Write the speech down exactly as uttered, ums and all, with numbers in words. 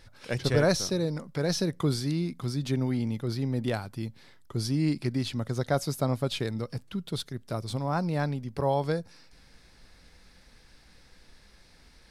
Eh, cioè certo. per, essere, per essere così, così genuini, così immediati, così che dici ma cosa cazzo stanno facendo, è tutto scriptato, sono anni e anni di prove.